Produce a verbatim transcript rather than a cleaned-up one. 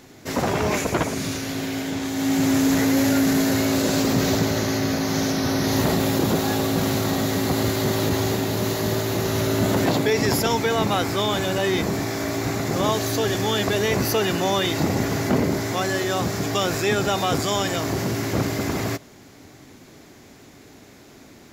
Expedição pela Amazônia, olha aí. No Alto Solimões, Belém do Solimões. Olha aí, ó, os banzeiros da Amazônia.